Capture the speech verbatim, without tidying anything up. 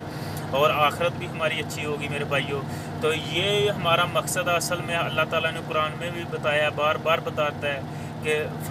और आखिरत भी हमारी अच्छी होगी मेरे भाइयों। तो ये हमारा मकसद असल में अल्लाह ताला ने कुरान में भी बताया, बार बार बताता है कि